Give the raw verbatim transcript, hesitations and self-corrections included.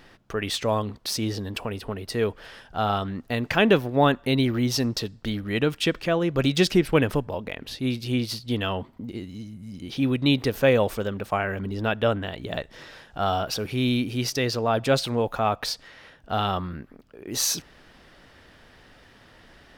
pretty strong season in twenty twenty-two, um, and kind of want any reason to be rid of Chip Kelly, but he just keeps winning football games. He, he's, you know, he would need to fail for them to fire him, and he's not done that yet. Uh, so he, he stays alive. Justin Wilcox, um,